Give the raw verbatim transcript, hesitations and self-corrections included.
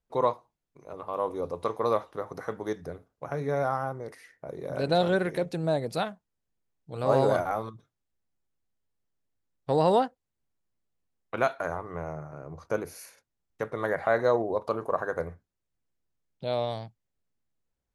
كرة. يا نهار ابيض، ابطال الكرة ده كنت كنت بحبه جدا، وهيا يا عامر، هيا ده مش ده عارف غير ايه. كابتن ماجد صح؟ ولا هو ايوه يا هو؟ عم. هو هو. لا يا عم، مختلف. كابتن ماجد حاجة وابطال الكرة حاجة تانية. اه.